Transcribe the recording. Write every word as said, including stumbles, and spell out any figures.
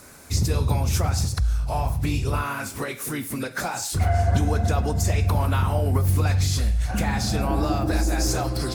Still gon' trust. Offbeat lines break free from the cusp. Do a double take on our own reflection. Cashing on love, that's that self